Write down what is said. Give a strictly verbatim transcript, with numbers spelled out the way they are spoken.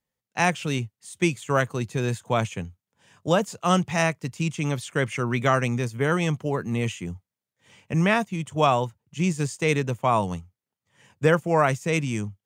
actually speaks directly to this question. Let's unpack the teaching of Scripture regarding this very important issue. In Matthew twelve, Jesus stated the following, "Therefore I say to you,